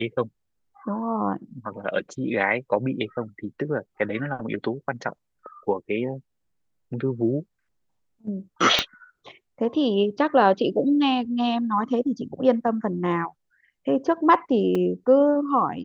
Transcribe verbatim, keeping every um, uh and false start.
hay không, đúng rồi. hoặc là ở chị gái có bị hay không, thì tức là cái đấy nó là một yếu tố quan trọng của cái ờ, ung thư vú. Ừ. Thế thì chắc là chị cũng nghe nghe em nói thế thì chị cũng yên tâm phần nào. Thế trước mắt thì cứ hỏi